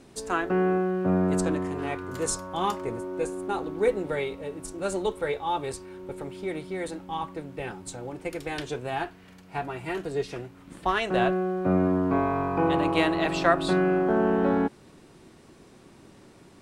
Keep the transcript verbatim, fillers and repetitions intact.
This time, it's going to connect this octave. It's, it's not written very, it doesn't look very obvious, but from here to here is an octave down. So I want to take advantage of that, have my hand position, find that, and again, F sharps.